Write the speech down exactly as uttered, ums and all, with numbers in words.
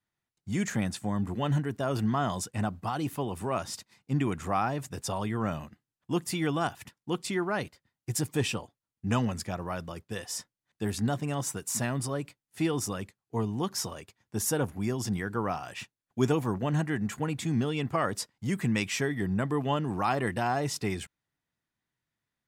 You transformed one hundred thousand miles and a body full of rust into a drive that's all your own. Look to your left. Look to your right. It's official. No one's got a ride like this. There's nothing else that sounds like, feels like, or looks like the set of wheels in your garage. With over one hundred twenty-two million parts, you can make sure your number one ride or die stays